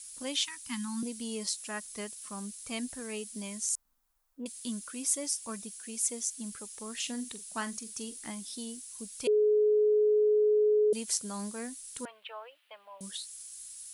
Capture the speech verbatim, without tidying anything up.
Pleasure can only be extracted from temperateness. It increases or decreases in proportion to quantity, and he who takes lives longer to enjoy the most.